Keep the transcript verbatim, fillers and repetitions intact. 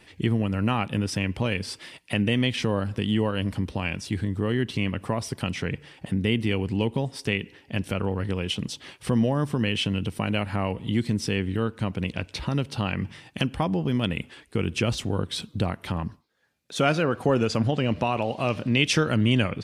even when they're not in the same place. And they make sure that you are in compliance. You can grow your team across the country, and they deal with local, state, and federal regulations. For more information and to find out how you can save your company a ton of time and probably money, go to just works dot com. So as I record this, I'm holding a bottle of Nature Aminos.